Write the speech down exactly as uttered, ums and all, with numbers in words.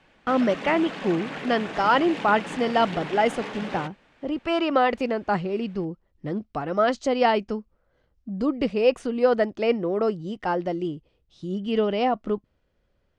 ಆ ಮೆಕ್ಯಾನಿಕ್ಕು ನನ್ ಕಾರಿನ್ ಪಾರ್ಟ್ಸ್‌ನೆಲ್ಲ ಬದ್ಲಾಯ್ಸೋಕ್ಕಿಂತ ರಿಪೇರಿ ಮಾಡ್ತೀನಂತ ಹೇಳಿದ್ದು ನಂಗ್ ಪರಮಾಶ್ಚರ್ಯ ಆಯ್ತು. ದುಡ್ಡ್ ಹೇಗ್ ಸುಲ್ಯೋದಂತ್ಲೇ ನೋಡೋ ಈ ಕಾಲ್ದಲ್ಲಿ ಹೀಗಿರೋರೇ ಅಪ್ರೂಪ್.